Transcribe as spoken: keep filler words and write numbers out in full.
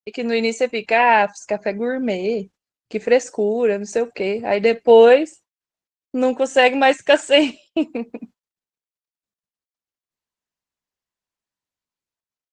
E que no início você fica, ah, fiz café gourmet, que frescura, não sei o quê. Aí depois não consegue mais ficar sem.